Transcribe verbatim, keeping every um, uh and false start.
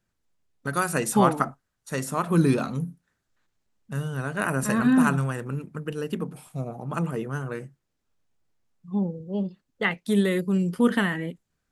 แล้วก็ใส่ซอสฝักโหใส่ซอสถั่วเหลืองเออแล้วก็อาจจะอ่ใส่น้ำตาลลงาไปมันมันเป็นอะไรที่แบบหอมอร่อยมากเลยโหอยากกินเลยคุณพูดขนาดนี้